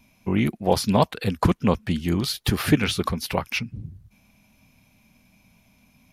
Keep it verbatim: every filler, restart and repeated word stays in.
was not and could not be used to finish the construction.